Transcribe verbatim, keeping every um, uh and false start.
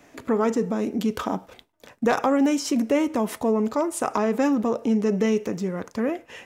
provided by GitHub. The R N A-seq data of colon cancer are available in the data directory